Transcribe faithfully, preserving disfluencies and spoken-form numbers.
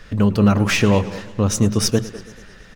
Jednou to narušilo vlastně to svět.